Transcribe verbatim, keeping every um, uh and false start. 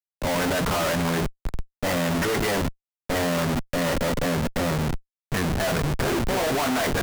or in that car anyway, and drinking and and and, and, and having well, one night.